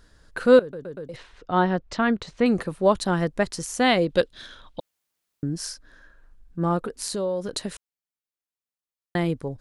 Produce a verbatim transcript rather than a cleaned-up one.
could if I had time to think of what I had better say, but all at once Margaret saw that her father was unable.